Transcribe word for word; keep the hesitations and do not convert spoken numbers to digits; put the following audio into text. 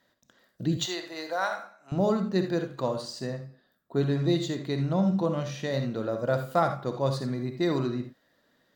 riceverà molte percosse. Quello invece che non conoscendolo avrà fatto cose meritevoli di